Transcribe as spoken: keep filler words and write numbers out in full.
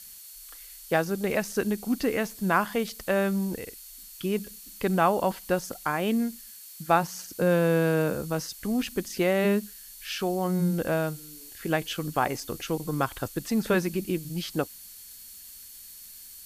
Ja, so eine erste 'ne gute erste Nachricht, ähm, geht genau auf das ein, was äh, was du speziell schon, ähm, vielleicht schon weißt und schon gemacht hast, beziehungsweise geht eben nicht nur